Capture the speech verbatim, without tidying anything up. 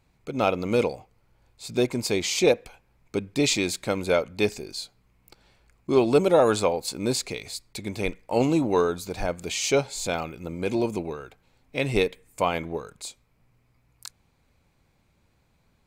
but not in the middle. So they can say ship, but dishes comes out dithes. We will limit our results in this case to contain only words that have the sh sound in the middle of the word and hit Find Words.